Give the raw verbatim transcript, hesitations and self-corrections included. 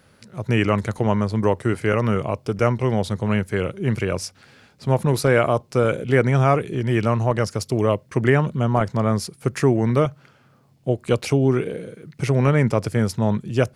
att Nilörn kan komma med en så bra Q fyra nu att den prognosen kommer att infrias. Så man får nog säga att ledningen här i Nilörn har ganska stora problem med marknadens förtroende. Och jag tror personligen inte att det finns någon jätte